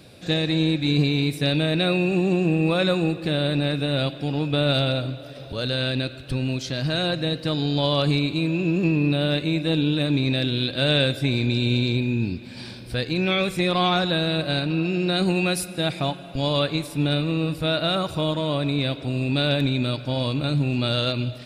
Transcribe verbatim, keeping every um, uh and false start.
اشتري به ثمنا ولو كان ذا قربى ولا نكتم شهادة الله إنا إذا لمن الآثمين فإن عثر على أنهما استحقا إثما فآخران يقومان مقامهما